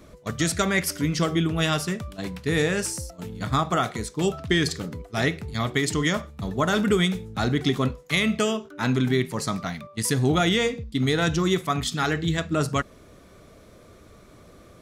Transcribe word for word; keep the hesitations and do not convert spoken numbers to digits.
और जिसका मैं एक स्क्रीनशॉट भी लूंगा यहाँ से लाइक दिस और यहाँ पर आके इसको पेस्ट कर दूं लाइक यहाँ पर पेस्ट हो गया। Now what I will be doing, I will be click on enter and will wait for some time. इससे होगा ये कि मेरा जो ये फंक्शनैलिटी है प्लस बटन